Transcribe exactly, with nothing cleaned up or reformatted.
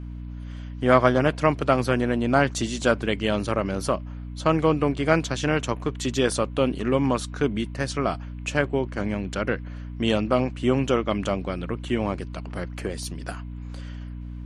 이와 관련해 트럼프 당선인은 이날 지지자들에게 연설하면서 선거운동 기간 자신을 적극 지지했었던 일론 머스크 미 테슬라 최고 경영자를 미 연방 비용절감 장관으로 기용하겠다고 발표했습니다.